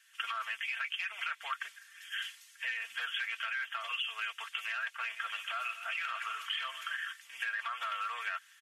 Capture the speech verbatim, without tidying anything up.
nuevamente, y requiere un reporte eh, del secretario de Estado sobre oportunidades para implementar ayuda a reducción de demanda de drogas.